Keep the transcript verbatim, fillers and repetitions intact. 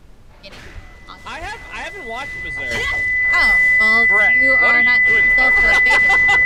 I have I haven't watched Berserk. Oh, well, Brett, you are, are not doing yourself a favor.